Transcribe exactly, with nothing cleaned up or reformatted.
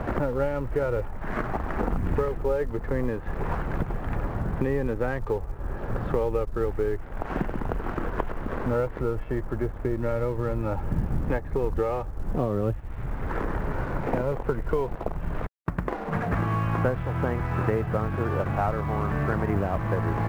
That ram's got a broke leg between his knee and his ankle. Swelled up real big. And the rest of those sheep are just feeding right over in the next little draw. Oh, really? Yeah, that's pretty cool. Special thanks to Dave Bunker of Powderhorn Primitive Outfitters.